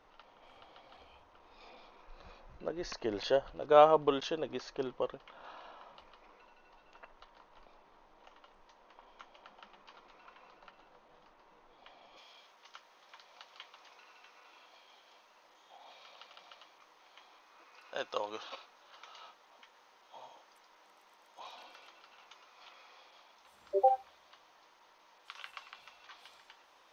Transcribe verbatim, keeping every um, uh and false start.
Nag-skill siya. Naghahabol siya, nag-skill pa rin. Ito.